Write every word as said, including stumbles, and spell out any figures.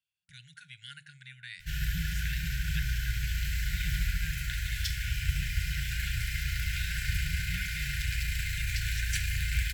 പ്രമുഖ വിമാന കമ്പനിയുടെ